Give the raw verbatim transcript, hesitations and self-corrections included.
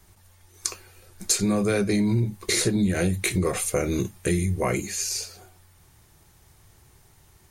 Tynnodd e ddim lluniau cyn gorffen ei waith.